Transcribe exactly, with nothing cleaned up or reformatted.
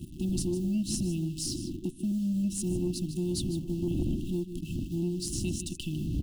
There is only silence, the full silence of those who are buried in hope and have ceased to care.